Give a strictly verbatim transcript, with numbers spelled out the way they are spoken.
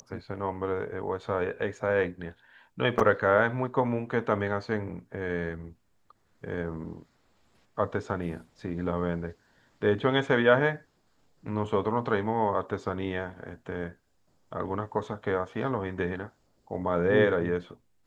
ese nombre eh, o esa, esa etnia. No, y por acá es muy común que también hacen em, em, artesanía, sí, la venden. De hecho, en ese viaje nosotros nos traímos artesanía, este, algunas cosas que hacían los indígenas con madera y Ujú. eso.